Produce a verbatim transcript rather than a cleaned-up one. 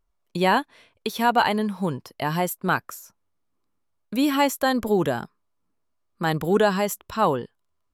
Ja, ich habe einen Hund, er heißt Max. Wie heißt dein Bruder? Mein Bruder heißt Paul.